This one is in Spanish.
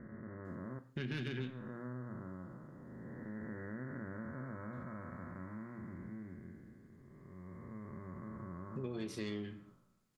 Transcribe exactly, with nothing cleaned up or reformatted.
Uy, sí.